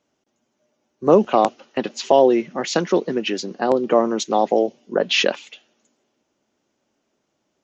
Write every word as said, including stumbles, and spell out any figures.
Mo Cop and its folly are central images in Alan Garner's novel "Red Shift".